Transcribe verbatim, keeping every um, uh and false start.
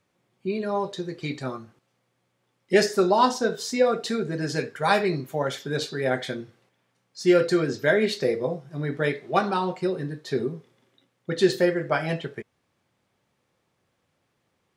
enol to the ketone. It's the loss of C O two that is a driving force for this reaction. C O two is very stable, and we break one molecule into two, which is favored by entropy.